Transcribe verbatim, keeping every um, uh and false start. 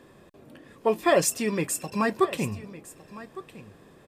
Well, first you mixed up my booking.